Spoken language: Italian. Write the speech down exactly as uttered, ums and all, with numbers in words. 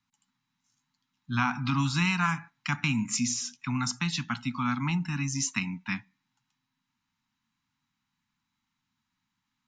La Drosera capensis è una specie particolarmente resistente.